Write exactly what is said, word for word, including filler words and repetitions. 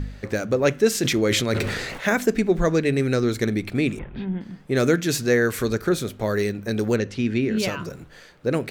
like that. But like this situation, like half the people probably didn't even know there was going to be comedians. Mm-hmm. You know, they're just there for the Christmas party and, and to win a T V or yeah. something. They don't